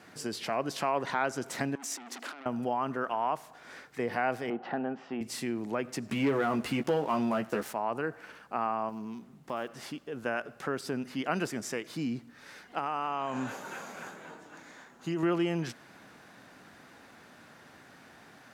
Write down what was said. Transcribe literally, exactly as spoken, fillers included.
this child. This child has a tendency to kind of wander off. They have a tendency to like to be around people, unlike their father. Um, but he, that person, he, I'm just going to say he, um, he really enjoys